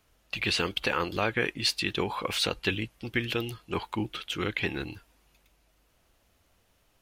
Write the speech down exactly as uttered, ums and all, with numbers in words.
Die gesamte Anlage ist jedoch auf Satellitenbildern noch gut zu erkennen.